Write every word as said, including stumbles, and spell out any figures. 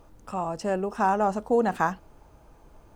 ขอเชิญลูกค้ารอสักครู่นะคะ